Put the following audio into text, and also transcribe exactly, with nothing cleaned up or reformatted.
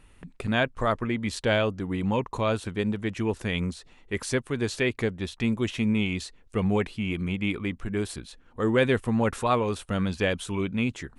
cannot properly be styled the remote cause of individual things, except for the sake of distinguishing these from what he immediately produces, or rather from what follows from his absolute nature.